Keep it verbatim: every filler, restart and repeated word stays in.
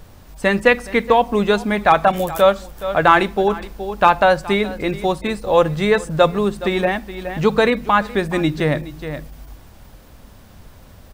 Sensex के top losers में Tata Motors, Adani port, Tata steel, Infosys और जीएसडब्ल्यू स्टील हैं, जो करीब पाँच फीसदी नीचे है।